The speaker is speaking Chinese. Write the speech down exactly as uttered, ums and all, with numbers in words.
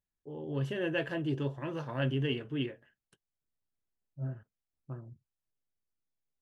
我我现在在看地图，黄石好像离得也不远。嗯嗯